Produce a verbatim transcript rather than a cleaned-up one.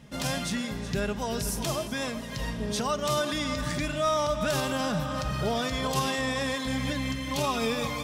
انجي درباس لابن جرالي خرابنا واي واي من واي